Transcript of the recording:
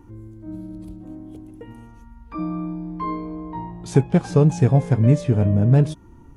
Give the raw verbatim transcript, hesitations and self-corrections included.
Cette personne s'est renfermée sur elle-même. Elle